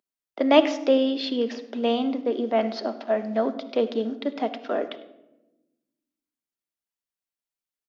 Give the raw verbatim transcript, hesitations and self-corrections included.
The next day she explained the events of her note taking to Thetford.